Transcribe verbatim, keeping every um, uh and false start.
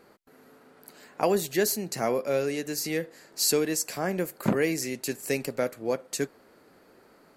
I was just in Tower earlier this year, so it is kind of crazy to think about what took